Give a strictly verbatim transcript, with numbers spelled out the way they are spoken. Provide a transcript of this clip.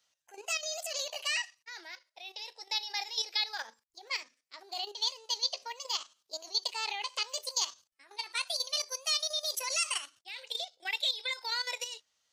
குந்தாணின்னு சொல்லிட்டு இருக்கா? ஆமா, ரெண்டு பேரும் குந்தாணி மாதிரி இருக்காளுவோ. எம்மா, அவங்க ரெண்டு பேரும் இந்த வீட்டு பொண்ணுங்க, எங்க வீட்டுக்காரரோட தங்கச்சிங்க. அவங்கள பார்த்து இனிமேல் குந்தாணின்னு நீ சொல்லாத. ஏன்டி உனக்கே இவ்வளவு கோவம் வருது?